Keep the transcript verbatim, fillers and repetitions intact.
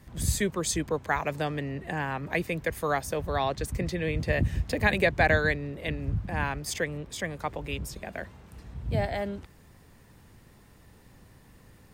super, super proud of them. And um, I think that for us overall, just continuing to to kind of get better and, and um, string string a couple games together. Yeah, and